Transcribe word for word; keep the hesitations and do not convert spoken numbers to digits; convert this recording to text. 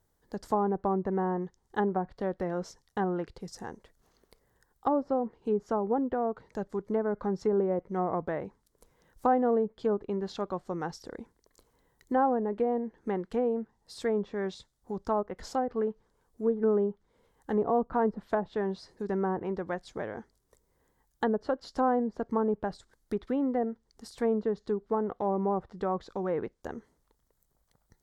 that fawned upon the man and wagged their tails and licked his hand. Also, he saw one dog that would never conciliate nor obey, finally killed in the struggle for mastery. Now and again men came, strangers, who talked excitedly, wheedily, and in all kinds of fashions to the man in the wet sweater. And at such times that money passed between them, the strangers took one or more of the dogs away with them.